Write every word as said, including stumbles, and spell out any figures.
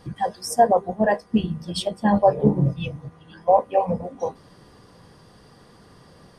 bitadusaba guhora twiyigisha cyangwa duhugiye mu mirimo yo mu rugo